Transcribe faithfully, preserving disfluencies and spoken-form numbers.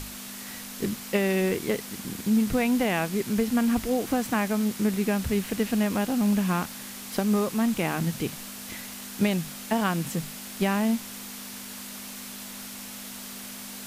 Øh, jeg, min pointe er, hvis man har brug for at snakke om Melodi Grand Prix, for det fornemmer jeg, at der er nogen, der har, så må man gerne det. Men, Arantxa, jeg